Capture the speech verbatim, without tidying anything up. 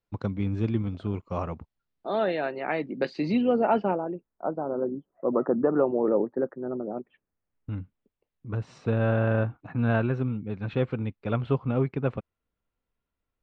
ما كان بينزل لي من زور كهربا. اه يعني عادي، بس زيزو أز- ازعل عليه، ازعل على زيزو، وابقى كداب لو لو قلت لك ان انا ما زعلتش. مم. بس آه، احنا لازم، انا شايف ان الكلام سخن قوي كده.